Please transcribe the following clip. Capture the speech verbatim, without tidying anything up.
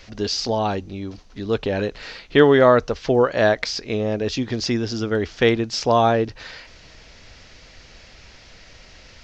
this slide and you you look at it. Here we are at the four X, and as you can see, this is a very faded slide.